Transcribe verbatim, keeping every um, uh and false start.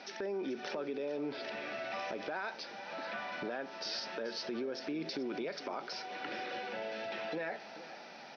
thing, you plug it in like that. That's, that's the U S B to the Xbox. Next,